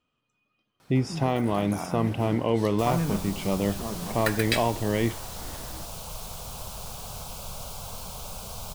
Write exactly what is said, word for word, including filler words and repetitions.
These timelines sometimes overlap with each other, causing alterations.